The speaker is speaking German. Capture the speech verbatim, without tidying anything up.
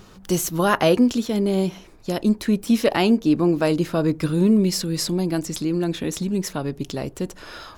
Das war eigentlich eine ja, intuitive Eingebung, weil die Farbe Grün mich sowieso mein ganzes Leben lang schon als Lieblingsfarbe begleitet.